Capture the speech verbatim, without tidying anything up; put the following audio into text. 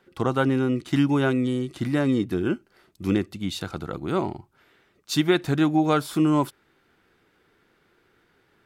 돌아다니는 길고양이, 길냥이들 눈에 띄기 시작하더라고요. 집에 데리고 갈 수는 없